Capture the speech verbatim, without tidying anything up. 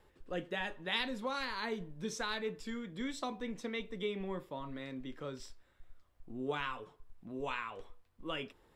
Like that that is why I decided to do something to make the game more fun, man, because wow. Wow. Like